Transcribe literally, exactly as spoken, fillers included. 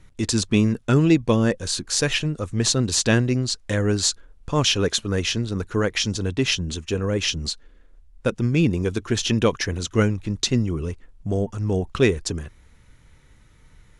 It has been only by a succession of misunderstandings, errors, partial explanations, and the corrections and additions of generations that the meaning of the Christian doctrine has grown continually more and more clear to men.